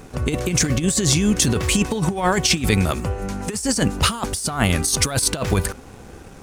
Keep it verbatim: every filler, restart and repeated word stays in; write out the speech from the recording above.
It introduces you to the people who are achieving them. This isn't pop science dressed up with